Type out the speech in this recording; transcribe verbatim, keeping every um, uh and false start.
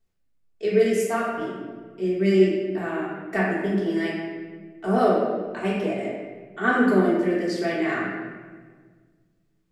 it really stopped me. It really uh, got me thinking, like, oh, I get it. I'm going through this right now.